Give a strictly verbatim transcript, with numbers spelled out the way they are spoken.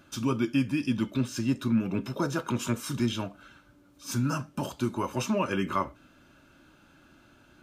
se doit de aider et de conseiller tout le monde. Donc pourquoi dire qu'on s'en fout des gens? C'est n'importe quoi. Franchement, elle est grave.